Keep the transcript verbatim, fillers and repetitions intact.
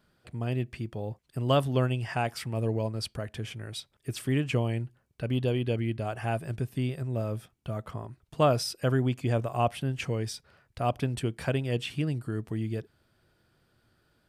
minded people and love learning hacks from other wellness practitioners. It's free to join. w w w dot have empathy and love dot com. Plus, every week you have the option and choice to opt into a cutting-edge healing group where you get